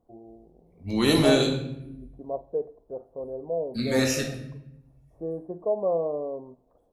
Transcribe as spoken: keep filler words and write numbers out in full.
Oui, mais... Qui, qui m'affecte personnellement. Mais c'est... C'est comme un...